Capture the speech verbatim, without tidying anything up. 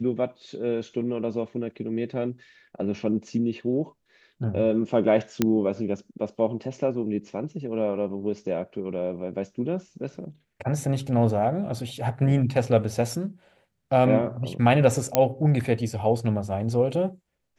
Kilowattstunde oder so auf hundert Kilometern, also schon ziemlich hoch. Mhm. Ähm, im Vergleich zu, weiß nicht, was, was braucht ein Tesla, so um die zwanzig oder, oder wo ist der aktuell? Oder weißt du das besser? Kann es dir nicht genau sagen. Also ich habe nie einen Tesla besessen. Ähm, Ja, Ich meine, dass es auch ungefähr diese Hausnummer sein sollte.